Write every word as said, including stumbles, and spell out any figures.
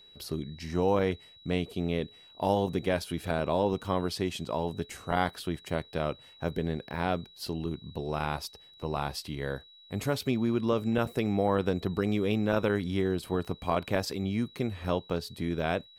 absolute joy making it. All of the guests we've had, all of the conversations, all of the tracks we've checked out have been an absolute blast the last year. And trust me, we would love nothing more than to bring you another year's worth of podcasts, and you can help us do that